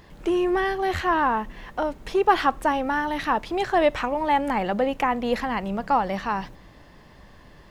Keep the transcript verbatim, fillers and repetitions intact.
ดีมากเลยค่ะเออพี่ประทับใจมากเลยค่ะพี่ไม่เคยไปพักโรงแรมไหนแล้วบริการดีขนาดนี้มาก่อนเลยค่ะ